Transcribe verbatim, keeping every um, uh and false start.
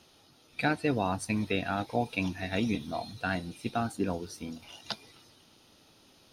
家姐話聖地亞哥徑係喺元朗，但係唔知巴士路線